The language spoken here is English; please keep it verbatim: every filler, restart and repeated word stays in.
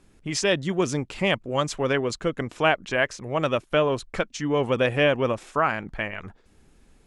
He said you was in camp once where they was cooking flapjacks and one of the fellows cut you over the head with a frying pan.